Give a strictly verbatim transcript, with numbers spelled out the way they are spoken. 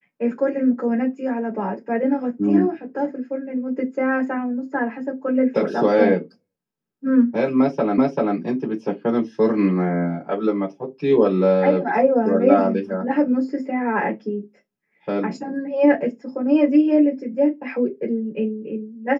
كل المكونات دي على بعض، بعدين اغطيها مم. واحطها في الفرن لمدة ساعة ساعة ونص على حسب كل الفوق طب الأقطاب. سؤال، مم. هل مثلا مثلا انت بتسخني الفرن آه، قبل ما تحطي ولا ايوه بتحطي ايوه ولا لازم عليها؟ قبلها بنص ساعة اكيد، حلو. عشان هي السخونية دي هي اللي بتديها التحوي ال... ال...